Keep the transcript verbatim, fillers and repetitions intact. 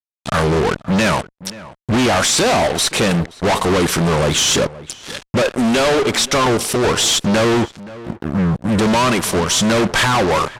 our Lord. Now, we ourselves can walk away from the relationship, but no external force, no demonic force, no power